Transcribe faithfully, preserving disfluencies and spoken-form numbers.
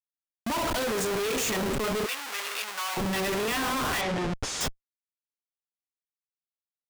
Book a reservation for the windmill in North Mariana Islands.